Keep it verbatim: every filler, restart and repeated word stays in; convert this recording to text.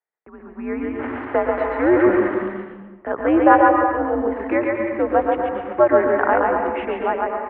It was weary, set to that lay back at the pillow with scarcely so much as a flutter of an eyelid to show light.